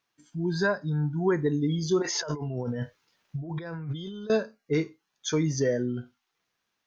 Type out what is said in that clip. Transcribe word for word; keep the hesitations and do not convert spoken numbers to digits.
È diffusa in due delle isole Salomone, Bougainville e Choiseul.